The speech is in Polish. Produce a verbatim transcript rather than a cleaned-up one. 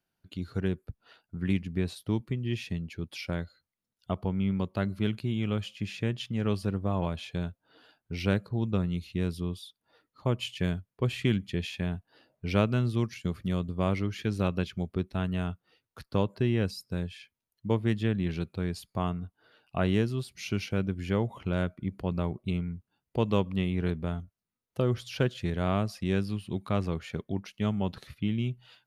takich ryb w liczbie stu pięćdziesięciu trzech. A pomimo tak wielkiej ilości sieć nie rozerwała się. Rzekł do nich Jezus: chodźcie, posilcie się. Żaden z uczniów nie odważył się zadać mu pytania: kto ty jesteś? Bo wiedzieli, że to jest Pan. A Jezus przyszedł, wziął chleb i podał im, podobnie i rybę. To już trzeci raz Jezus ukazał się uczniom od chwili,